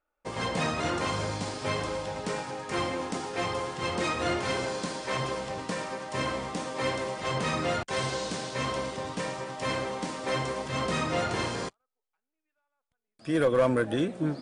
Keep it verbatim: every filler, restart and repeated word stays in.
P Raghuram Reddy